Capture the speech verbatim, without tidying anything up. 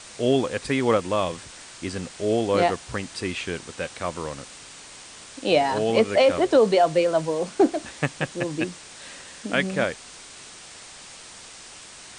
all. I tell you what, I'd love is an all-over yeah. print T-shirt with that cover on it. Yeah, all it's, it's, it will be available. It will be. Mm-hmm. Okay.